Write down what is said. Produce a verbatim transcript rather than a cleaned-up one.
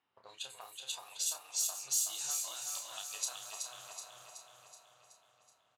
到出發出發神審視香港人獨立嘅真理。